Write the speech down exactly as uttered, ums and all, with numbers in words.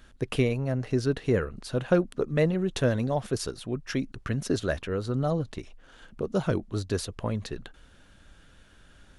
The king and his adherents had hoped that many returning officers would treat the prince's letter as a nullity, but the hope was disappointed.